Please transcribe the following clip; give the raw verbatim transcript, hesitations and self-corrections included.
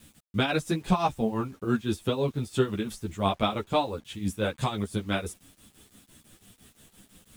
Madison Cawthorn urges fellow conservatives to drop out of college. He's that Congressman Madison.